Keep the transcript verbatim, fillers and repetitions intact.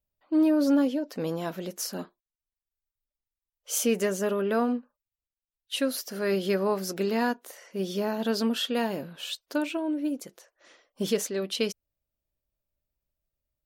не узнают меня в лицо. Сидя за рулем, чувствуя его взгляд, я размышляю, что же он видит, если учесть